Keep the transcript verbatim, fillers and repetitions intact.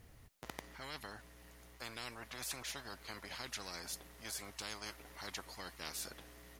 However, a non-reducing sugar can be hydrolyzed using dilute hydrochloric acid.